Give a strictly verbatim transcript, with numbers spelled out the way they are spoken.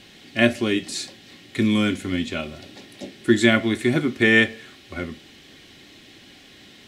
athletes can learn from each other. For example, if you have a pair or have a